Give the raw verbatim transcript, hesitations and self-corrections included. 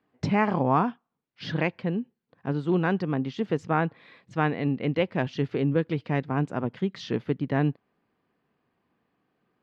Terror, Schrecken. Also so nannte man die Schiffe. Es waren, es waren Entdeckerschiffe, in Wirklichkeit waren es aber Kriegsschiffe, die dann